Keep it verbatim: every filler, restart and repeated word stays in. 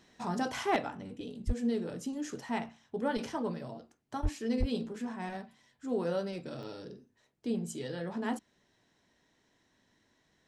好像叫钛吧，那个电影就是那个金属钛，我不知道你看过没有。当时那个电影不是还入围了那个电影节的，然后拿